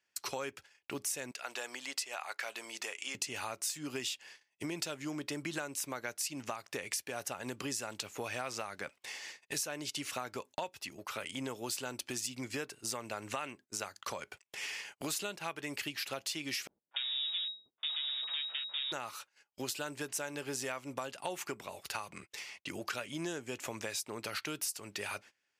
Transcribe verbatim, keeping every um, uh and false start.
Keup, Dozent an der Militärakademie der E T H Zürich. Im Interview mit dem Bilanzmagazin wagt der Experte eine brisante Vorhersage. Es sei nicht die Frage, ob die Ukraine Russland besiegen wird, sondern wann, sagt Keup. Russland habe den Krieg strategisch nach. Russland wird seine Reserven bald aufgebraucht haben. Die Ukraine wird vom Westen unterstützt und der hat